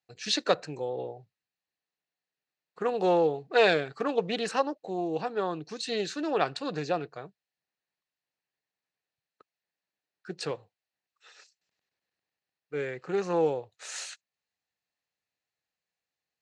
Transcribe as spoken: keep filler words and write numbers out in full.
주식 같은 거. 그런 거 예. 그런 거 미리 사 놓고 하면 굳이 수능을 안 쳐도 되지 않을까요? 그쵸. 네. 그래서